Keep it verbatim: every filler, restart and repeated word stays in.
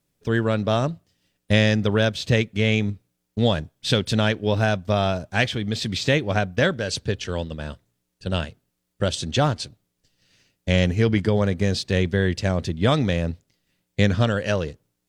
three-run bomb, and the Rebs take game one. So tonight we'll have, uh, actually Mississippi State will have their best pitcher on the mound tonight, Preston Johnson. And he'll be going against a very talented young man in Hunter Elliott.